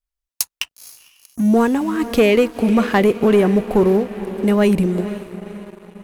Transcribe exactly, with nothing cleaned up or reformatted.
Mwana wa kerĩ kuma harĩ ũrĩa mũkũrũ nĩ Wairimũ.